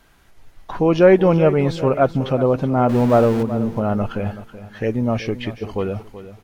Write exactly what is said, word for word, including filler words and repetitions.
کجای دنیا به این سرعت مطالبات مردم رو برآورده میکنن آخه؟ خیلی ناشکرید به خدا.